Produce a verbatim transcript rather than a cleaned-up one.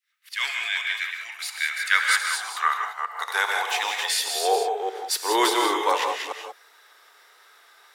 В темное петербургское октябрьское утро, когда я получил письмо с просьбой пожалуйста.